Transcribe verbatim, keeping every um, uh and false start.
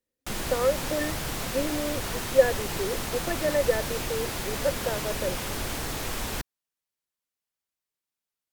साङ्कुल्, भीमी इत्यादिषु उपजनजातिषु विभक्ताः सन्ति।